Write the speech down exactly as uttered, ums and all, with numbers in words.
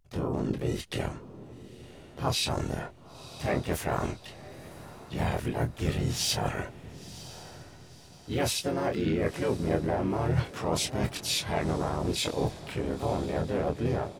Då undvika. Passande, tänker Frank. Jävla grisar. Gästerna är klubbmedlemmar, prospects, hangarounds och vanliga dödliga.